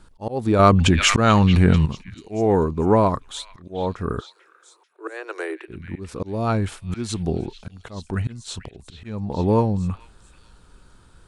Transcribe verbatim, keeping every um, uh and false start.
All the objects round him, the ore, the rocks, the water, were animated with a life visible and comprehensible to him alone.